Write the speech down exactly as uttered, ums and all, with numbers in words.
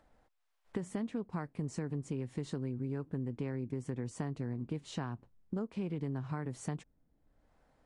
The Central Park Conservancy officially reopened the Derry Visitor Center and Gift Shop, located in the heart of Central